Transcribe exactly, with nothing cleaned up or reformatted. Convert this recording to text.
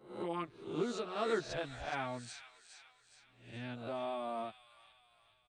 Going, lose another ten pounds. And uh,